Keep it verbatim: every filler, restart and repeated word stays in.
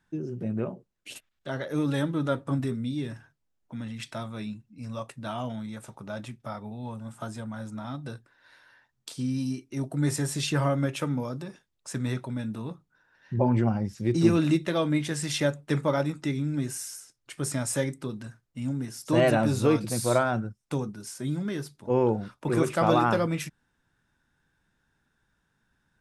entendeu? Cara, eu lembro da pandemia, como a gente estava em, em lockdown e a faculdade parou, não fazia mais nada, que eu comecei a assistir How I Met Your Mother, que você me recomendou, Bom demais, vi e eu tudo. literalmente assisti a temporada inteira em um mês. Tipo assim, a série toda, em um mês. Todos os Sério, as oito episódios, temporadas? todas, em um mês, pô. Ou, eu Porque eu vou te ficava falar, literalmente